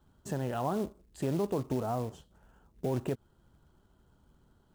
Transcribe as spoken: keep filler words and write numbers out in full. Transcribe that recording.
se negaban siendo torturados porque